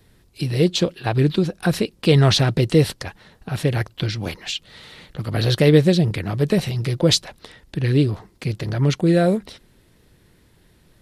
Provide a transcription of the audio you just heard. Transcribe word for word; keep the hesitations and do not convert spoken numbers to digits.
Y de hecho, la virtud hace que nos apetezca hacer actos buenos. Lo que pasa es que hay veces en que no apetece, en que cuesta. Pero digo, que tengamos cuidado